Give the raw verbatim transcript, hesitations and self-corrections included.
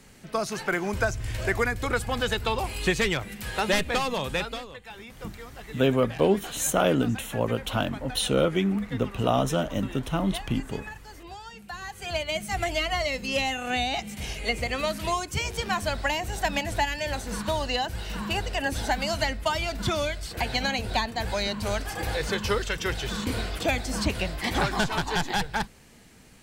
Todas sus preguntas. Recuerden, ¿tú respondes de todo? Sí, señor. De todo, de todo. They were both silent for a time, observing the plaza and the townspeople. Muy fácil en esa mañana de viernes. Les tenemos muchísimas sorpresas. También estarán en los estudios. Fíjate que nuestros amigos del Pollo Church, ¿a quién no le encanta el Pollo Church? ¿Es el Church o Churches? Church's Chicken. Church's Chicken.